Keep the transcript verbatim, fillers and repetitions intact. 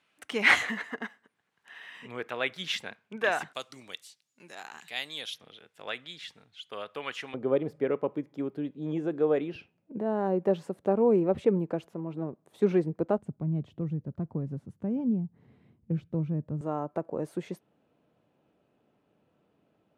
Такие. Ну, это логично, Да, если подумать. да. Конечно же, это логично, что о том, о чем мы говорим с первой попытки, вот и не заговоришь. Да, и даже со второй. И вообще, мне кажется, можно всю жизнь пытаться понять, что же это такое за состояние, и что же это за такое существо.